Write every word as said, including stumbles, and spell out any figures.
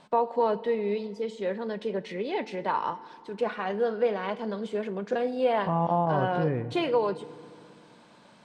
包括对于一些学生的这个职业指导，就这孩子未来他能学什么专业，哦，呃，对。这个我觉